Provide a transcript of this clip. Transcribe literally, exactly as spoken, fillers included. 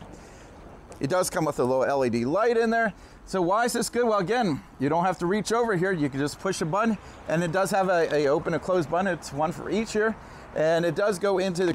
It does come with a little L E D light in there. So why is this good? Well, again, you don't have to reach over here. You can just push a button, and it does have a, a open and close button. It's one for each here, and it does go into the